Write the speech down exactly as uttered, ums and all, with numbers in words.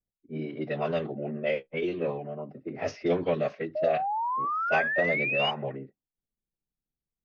y, y te mandan como un mail o una notificación con la fecha exacta en la que te vas a morir.